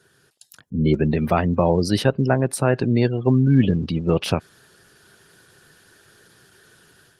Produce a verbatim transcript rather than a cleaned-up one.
Neben dem Weinbau sicherten lange Zeit mehrere Mühlen die Wirtschaft.